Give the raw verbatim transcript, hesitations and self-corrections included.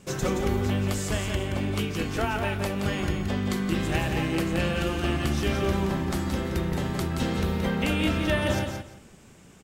Toes in the sand, he's a tropical man. He's happy as hell and it shows. He's just